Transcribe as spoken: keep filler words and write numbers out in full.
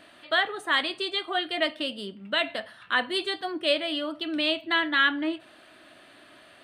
पर वो सारी चीज़ें खोल के रखेगी। बट अभी जो तुम कह रही हो कि मैं इतना नाम नहीं